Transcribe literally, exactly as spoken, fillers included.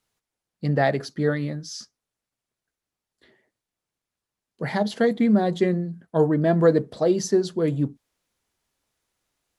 in that experience. Perhaps try to imagine or remember the places where you